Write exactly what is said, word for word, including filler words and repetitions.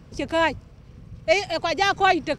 Chekaj. E kwa ja ko ite